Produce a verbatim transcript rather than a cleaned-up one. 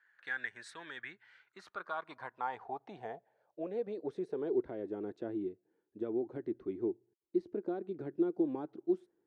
क्या अन्य हिस्सों में भी इस प्रकार की घटनाएं होती हैं, उन्हें भी उसी समय उठाया जाना चाहिए जब वो घटित हुई हो। इस प्रकार की घटना को मात्र उस